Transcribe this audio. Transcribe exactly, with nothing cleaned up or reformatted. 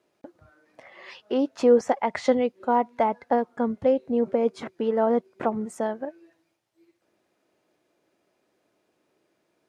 Each user action required that a complete new page be loaded from the server.